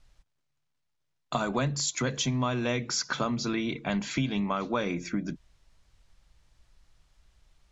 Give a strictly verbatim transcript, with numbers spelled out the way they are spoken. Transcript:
I went stretching my legs clumsily and feeling my way through the